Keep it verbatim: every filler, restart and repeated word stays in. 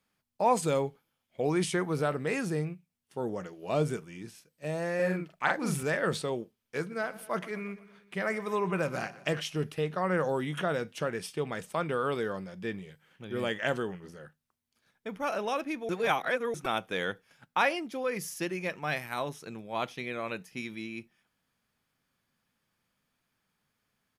Also, holy shit, was that amazing for what it was, at least. And I was there, so isn't that fucking... Can I give a little bit of that extra take on it? Or you kind of tried to steal my thunder earlier on that, didn't you? Maybe. You're like, everyone was there. It probably, a lot of people, yeah, either was not there. I enjoy sitting at my house and watching it on a T V.